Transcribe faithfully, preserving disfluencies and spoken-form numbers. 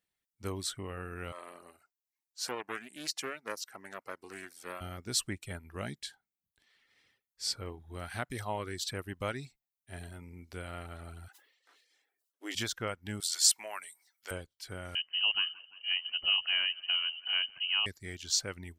those who are uh, celebrating Easter. That's coming up, I believe, uh, this weekend, right? So uh, happy holidays to everybody. And uh, we just got news this morning that uh, at the age of seventy-one,